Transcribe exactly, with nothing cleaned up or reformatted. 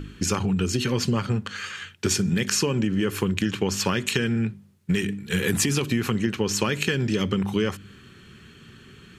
die Sache unter sich ausmachen. Das sind Nexon, die wir von Guild Wars zwei kennen. Nee, äh, N C Soft, die wir von Guild Wars zwei kennen, die aber in Korea